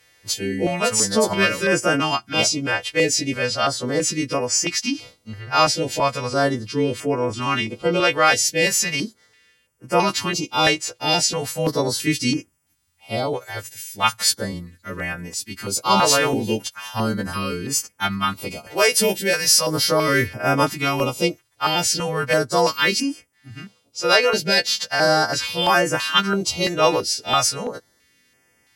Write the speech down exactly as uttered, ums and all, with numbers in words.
To well, let's talk about Thursday night. Massive match. Man City versus Arsenal. Man City one dollar sixty. Mm-hmm. Arsenal five dollars eighty. The draw four dollars ninety. The Premier League race. Man City one dollar twenty-eight. Arsenal four dollars fifty. How have the flux been around this? Because Arsenal looked home and hosed a month ago. We talked about this on the show a month ago, and I think Arsenal were about one dollar eighty. Mm-hmm. So they got us matched uh, as high as one hundred ten dollars, Arsenal.